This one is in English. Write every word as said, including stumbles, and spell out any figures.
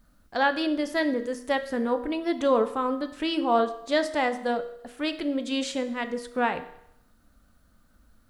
Aladdin descended the steps and, opening the door, found the three halls just as the African magician had described.